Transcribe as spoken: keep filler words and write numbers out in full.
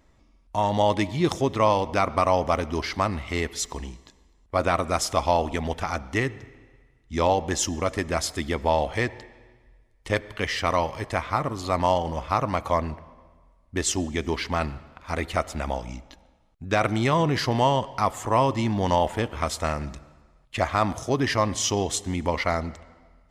آمادگی خود را در برابر دشمن حفظ کنید و در دسته‌های متعدد یا به صورت دسته واحد طبق شرایط هر زمان و هر مکان به سوی دشمن حرکت نمایید. در میان شما افرادی منافق هستند که هم خودشان سست می باشند